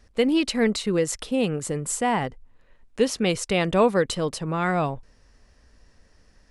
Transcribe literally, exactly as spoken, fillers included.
Then he turned to his kings and said, "This may stand over till tomorrow."